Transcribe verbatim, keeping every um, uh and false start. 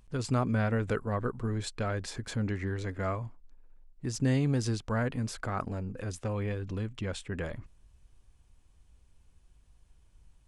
It does not matter that Robert Bruce died six hundred years ago. His name is as bright in Scotland as though he had lived yesterday.